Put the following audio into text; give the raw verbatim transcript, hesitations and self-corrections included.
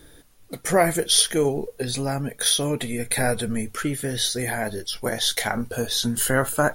The private school Islamic Saudi Academy previously had its West Campus in Fairfax.